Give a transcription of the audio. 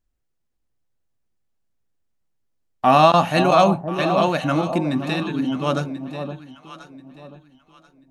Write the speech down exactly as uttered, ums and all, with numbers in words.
اه حلو قوي، حلو قوي، احنا ممكن ننتقل للموضوع ده.